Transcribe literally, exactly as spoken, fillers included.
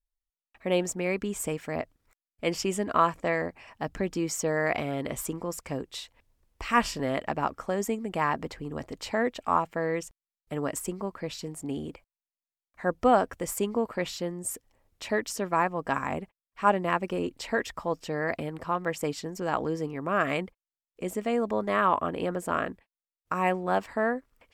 Her name's Mary B. Seyfried, and she's an author, a producer, and a singles coach, passionate about closing the gap between what the church offers and what single Christians need. Her book, The Single Christian's Church Survival Guide, How to Navigate Church Culture and Conversations Without Losing Your Mind, is available now on Amazon. I love her.